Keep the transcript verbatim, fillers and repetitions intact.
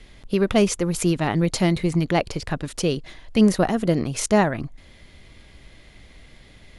He replaced the receiver and returned to his neglected cup of tea. Things were evidently stirring.